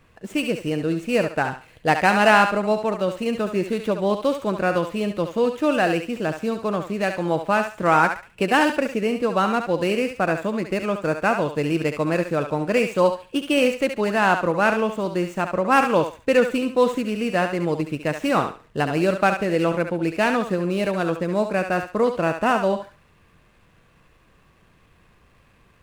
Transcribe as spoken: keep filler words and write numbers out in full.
sigue siendo incierta. La Cámara aprobó por doscientos dieciocho votos contra doscientos ocho la legislación conocida como Fast Track, que da al presidente Obama poderes para someter los tratados de libre comercio al Congreso y que éste pueda aprobarlos o desaprobarlos, pero sin posibilidad de modificación. La mayor parte de los republicanos se unieron a los demócratas pro tratado,